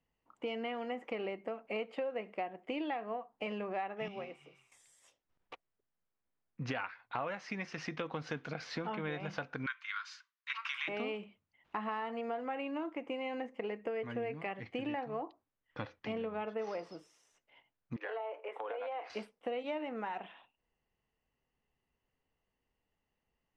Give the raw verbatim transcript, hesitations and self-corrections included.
tiene un esqueleto hecho de cartílago en lugar de huesos. Ya, ahora sí necesito concentración, que me des Ok. las alternativas. Esqueleto, Ey. Ajá, animal marino que tiene un esqueleto hecho de marino, esqueleto, cartílago en cartílago. lugar de huesos. Ya, La o la estrella, nariz. estrella de mar.